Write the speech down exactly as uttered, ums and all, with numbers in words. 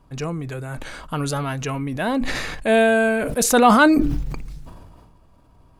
انجام میدادن، هنوز هم انجام میدن. اصطلاحاً